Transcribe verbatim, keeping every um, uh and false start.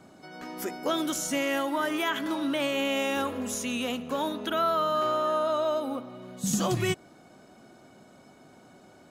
Foi quando seu olhar no meu se encontrou. Soube